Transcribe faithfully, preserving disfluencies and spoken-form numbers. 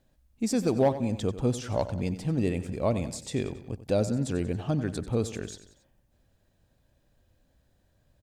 He says that walking into a poster hall can be intimidating for the audience too, with dozens or even hundreds of posters.